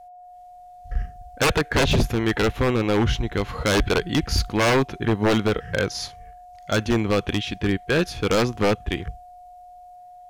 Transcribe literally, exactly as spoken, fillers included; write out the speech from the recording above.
Это качество микрофона наушников HyperX Cloud Revolver S. один, два, три, четыре, пять, раз, два, три.